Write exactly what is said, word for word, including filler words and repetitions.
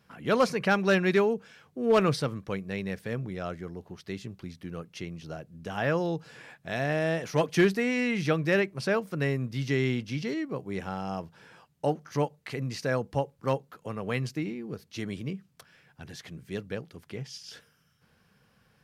You're listening to Cam Glen Radio, one oh seven point nine F M. We are your local station. Please do not change that dial. Uh, it's Rock Tuesdays, Young Derek, myself, and then D J G J. But we have alt rock, indie style, pop rock on a Wednesday with Jamie Heaney and his conveyor belt of guests.